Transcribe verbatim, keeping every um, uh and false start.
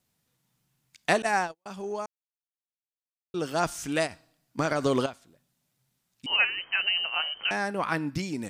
ألا وهو الغفلة، مرض الغفلة، عن دينه.